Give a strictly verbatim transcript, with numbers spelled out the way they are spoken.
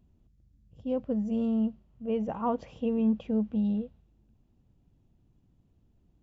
Keep them without having to be